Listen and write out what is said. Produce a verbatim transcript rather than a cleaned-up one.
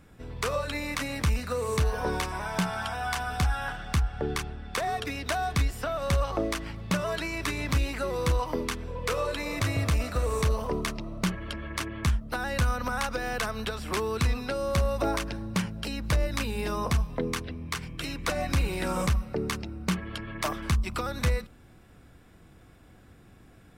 Don't leave me go. Baby, don't be so. Don't leave me go. Don't leave me go. Lying on my bed, I'm just rolling over. Keep me on. Keep me on. Uh, you can't